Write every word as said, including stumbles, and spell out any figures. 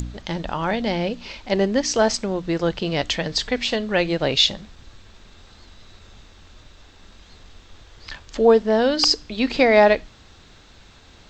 and R N A, and in this lesson we'll be looking at transcription regulation. For those eukaryotic